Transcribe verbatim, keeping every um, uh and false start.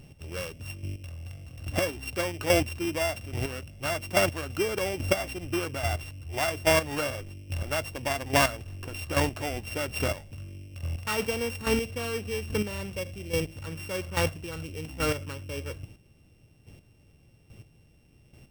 Red. Hey, Stone Cold Steve Austin here. Now it's time for a good old-fashioned beer bash. Life on Red. And that's the bottom line, because Stone Cold said so. Hi, Dennis. Hi, Nico. Here's the man, Becky Lynch. I'm so proud to be on the intro of my favorite